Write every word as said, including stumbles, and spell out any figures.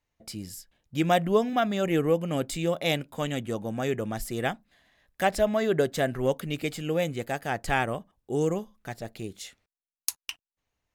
Gima duong' mamiyo riwruogno tiyo en konyo jogo moyudo masira, kata moyudo chandruok nikech lwenje kaka ataro, oro, kata kech.